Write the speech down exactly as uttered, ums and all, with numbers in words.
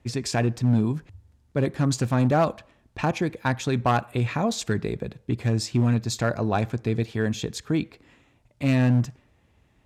He's excited to move, but it comes to find out Patrick actually bought a house for David because he wanted to start a life with David here in Schitt's Creek. And